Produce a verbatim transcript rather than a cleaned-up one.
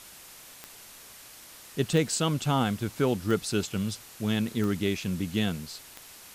It takes some time to fill drip systems when irrigation begins.